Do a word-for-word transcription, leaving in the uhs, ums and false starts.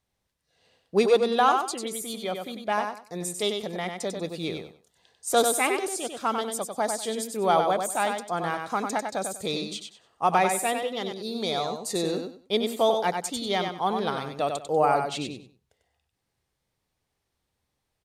We would love to receive your feedback and stay connected with you. So send us your comments or questions through our website on our Contact Us page or by sending an email to info at t m online dot org.